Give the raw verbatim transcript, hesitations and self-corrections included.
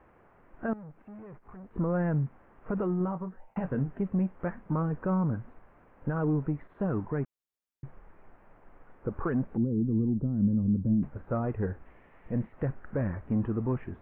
Oh, dear Prince Milan, for the love of heaven, give me back my garment, and I will be so grateful. The prince laid the little garment on the bank beside her, and stepped back into the bushes.